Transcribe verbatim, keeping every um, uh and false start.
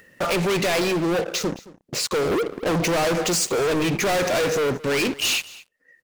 every day you walked to school or drove to school and you drove over a bridge,